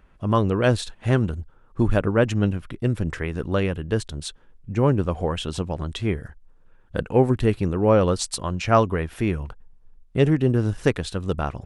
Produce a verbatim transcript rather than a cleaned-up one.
Among the rest, Hamden, who had a regiment of infantry that lay at a distance, joined the horse as a volunteer, and overtaking the Royalists on Chalgrave Field, entered into the thickest of the battle.